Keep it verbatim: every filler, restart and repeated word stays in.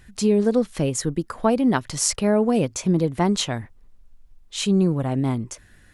Dear little face would be quite enough to scare away a timid adventure. She knew what I meant.